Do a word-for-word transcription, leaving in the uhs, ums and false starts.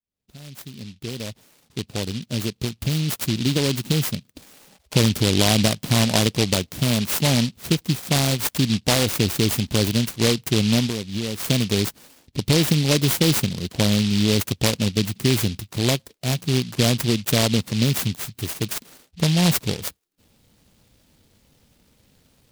transparency in data reporting as it pertains to legal education. According to a law dot com article by Karen Sloan, fifty-five Student Bar Association presidents wrote to a number of U S senators proposing legislation requiring the U S Department of Education to collect accurate graduate job information statistics from law schools.